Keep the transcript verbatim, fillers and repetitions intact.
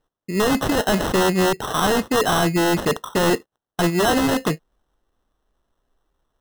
Nature observers honestly argue that, quote, a rudiment of